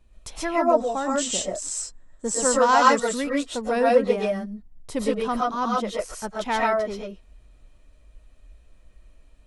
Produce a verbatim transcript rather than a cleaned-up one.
terrible hardships, the survivors reached the road again to become objects of charity.